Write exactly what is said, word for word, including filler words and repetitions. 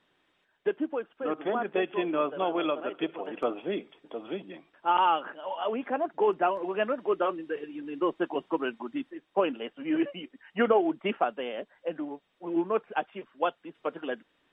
The people expressed... No, twenty thirteen, there was no will of the people. It was rigged. It was rigging. Ah, we cannot go down. We cannot go down in, the, in, in those circles, Comrade Good. It's, it's pointless. You, you, you know, we differ there, and we, we will not achieve what this particular